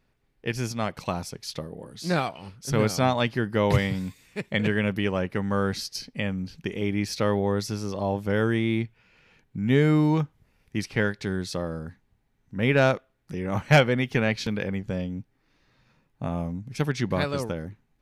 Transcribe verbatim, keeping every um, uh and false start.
it is not classic Star Wars. No. So no. It's not like you're going and you're going to be like immersed in the eighties Star Wars. This is all very new. These characters are made up. They don't have any connection to anything. Um, except for Chewbacca's Kylo, there.